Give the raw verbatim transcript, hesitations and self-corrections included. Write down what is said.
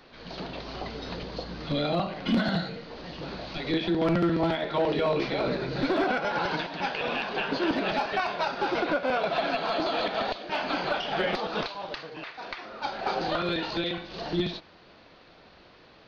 Well, I guess you're wondering why I called y'all together. Well, they say, you